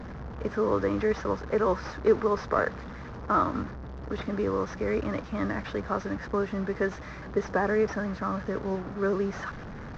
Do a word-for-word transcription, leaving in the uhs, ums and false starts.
it's a little dangerous. It'll, it'll it will spark, um, which can be a little scary, and it can actually cause an explosion because this battery, if something's wrong with it, will release